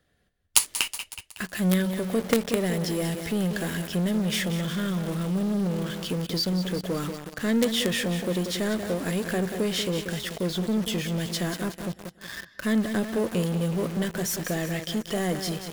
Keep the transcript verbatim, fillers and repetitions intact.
Akanyankoko k'erangi ya pinka akiine amaisho mahango hamwe n'omunwa kimukize omutwe gwako kandi ekishoshonkore kyako ahi karikweshereka kikozirwe omu kijuma kya apo kandi apo eineho n'akasigarira k'itaagi